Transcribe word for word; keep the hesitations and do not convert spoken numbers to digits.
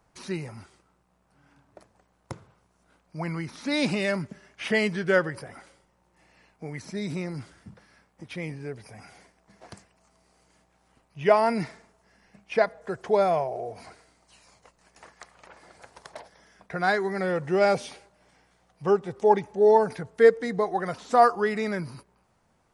See Him. When we see Him, changes everything. When we see Him, it changes everything. John chapter twelve. Tonight we're going to address verses forty-four to fifty, but we're going to start reading in